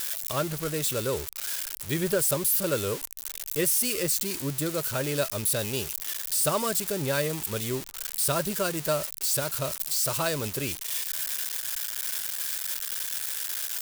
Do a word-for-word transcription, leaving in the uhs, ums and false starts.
ఆంధ్రప్రదేశ్ లలో వివిధ సంస్థలలో ఎస్సీ, ఎస్టీ ఉద్యోగ ఖాళీల అంశాన్ని సామాజిక న్యాయం మరియు సాధికారిత శాఖ సహాయ మంత్రి